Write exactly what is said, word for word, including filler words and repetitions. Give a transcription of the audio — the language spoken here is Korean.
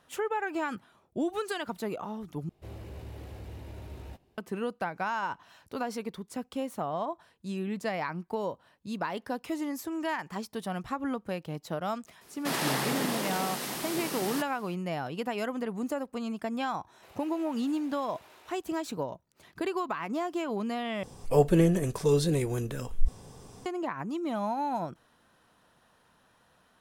출발하기 한 오 분 전에 갑자기 아 너무 들었다가 또 다시 이렇게 도착해서 이 의자에 앉고 이 마이크가 켜지는 순간 다시 또 저는 파블로프의 개처럼 침을 흘리며 텐션이 또 올라가고 있네요. 이게 다 여러분들의 문자 덕분이니까요. 공공공이 님도 화이팅 하시고, 그리고 만약에 오늘 opening and closing a window 되는 게 아니면